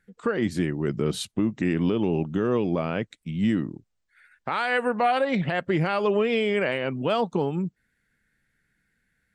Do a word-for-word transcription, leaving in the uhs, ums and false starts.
crazy with a spooky little girl like you. Hi, everybody. Happy Halloween and welcome